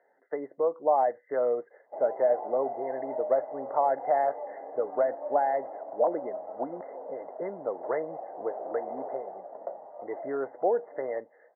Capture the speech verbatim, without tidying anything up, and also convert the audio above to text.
Facebook Live shows such as Low Ganity, the Wrestling Podcast, The Red Flag, Wally and Wee, and In the Ring with Lady Payne. And if you're a sports fan,